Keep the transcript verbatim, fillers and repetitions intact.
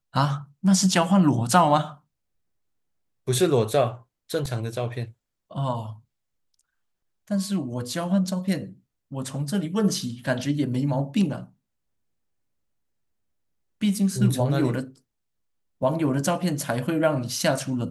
啊，那是交换裸照吗？不是裸照，正常的照片。哦，但是我交换照片，我从这里问起，感觉也没毛病啊。毕竟是你从哪里？网友的网友的照片才会让你吓出冷